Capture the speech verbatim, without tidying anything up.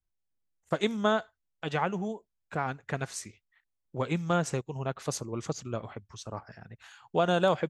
فإما أجعله كنفسي، وإما سيكون هناك فصل، والفصل لا أحبه صراحة يعني. وأنا لا أحب